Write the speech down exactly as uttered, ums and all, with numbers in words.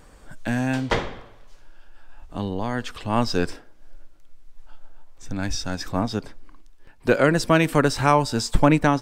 and a large closet. It's a nice size closet. The earnest money for this house is twenty thousand